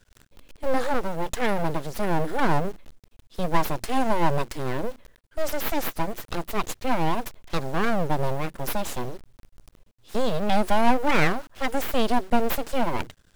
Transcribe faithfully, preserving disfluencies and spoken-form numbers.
In the humble retirement of his own home, he was a tailor in the town, whose assistance at such periods had long been in requisition. He knew very well how the seat had been secured,